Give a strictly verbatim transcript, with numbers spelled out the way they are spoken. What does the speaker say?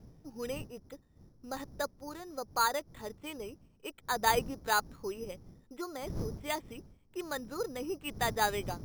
ਹੁਣੇ ਇੱਕ ਮਹੱਤਵਪੂਰਨ ਵਪਾਰਕ ਖਰਚੇ ਲਈ ਇੱਕ ਅਦਾਇਗੀ ਪ੍ਰਾਪਤ ਹੋਈ ਹੈ ਜੋ ਮੈਂ ਸੋਚਿਆ ਸੀ ਕਿ ਮਨਜ਼ੂਰ ਨਹੀਂ ਕੀਤਾ ਜਾਵੇਗਾ।